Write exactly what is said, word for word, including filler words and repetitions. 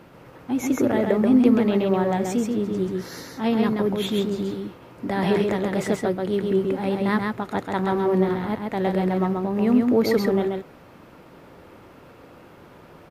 ay siguradong hindi maniniwala si Gigi. Ay naku Gigi, dahil talaga sa pag-ibig ay napakatanga mo na at talaga namang yung puso mo na